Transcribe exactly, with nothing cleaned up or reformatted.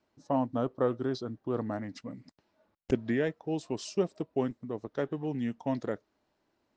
found no progress in poor management. The D A calls for swift appointment of a capable new contract